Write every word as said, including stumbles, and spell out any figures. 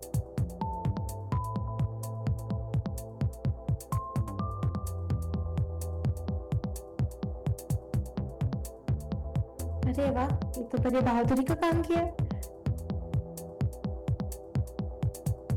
अरे वाह, ये तो बड़ी बहादुरी का काम किया।